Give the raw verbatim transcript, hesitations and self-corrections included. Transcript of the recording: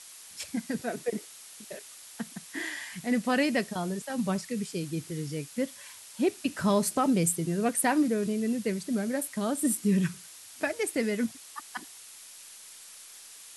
Ben böyle düşünüyorum. Hani, parayı da kaldırsan başka bir şey getirecektir. Hep bir kaostan besleniyoruz. Bak sen bile örneğinde ne demiştin? Ben biraz kaos istiyorum. Ben de severim.